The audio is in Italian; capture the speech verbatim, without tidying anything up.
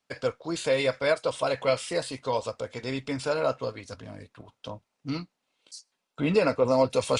E per cui sei aperto a fare qualsiasi cosa, perché devi pensare alla tua vita prima di tutto. Mm? Quindi è una cosa molto affascinante.